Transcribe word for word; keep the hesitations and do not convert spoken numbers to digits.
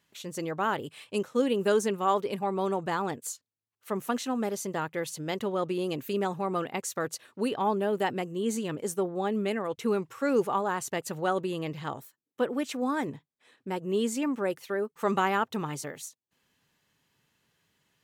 actions in your body, including those involved in hormonal balance. From functional medicine doctors to mental well-being and female hormone experts, we all know that magnesium is the one mineral to improve all aspects of well-being and health. But which one? Magnesium Breakthrough from Bioptimizers.